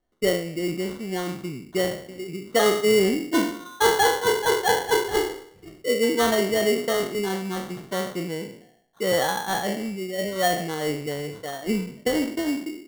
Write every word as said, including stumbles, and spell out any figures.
I just want to get it something as much as possible. Yeah, I, I, I don't like my guys.